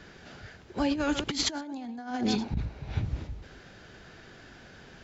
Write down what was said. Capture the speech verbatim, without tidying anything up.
Мое расписание на день.